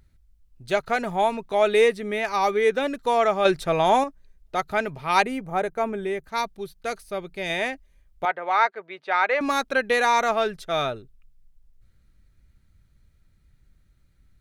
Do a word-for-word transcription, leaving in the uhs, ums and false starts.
जखन हम कॉलेजमे आवेदन कऽ रहल छलहुँ तखन भारी भरकम लेखा पुस्तकसभकेँ पढ़बाक विचारे मात्र डेरा रहल छल।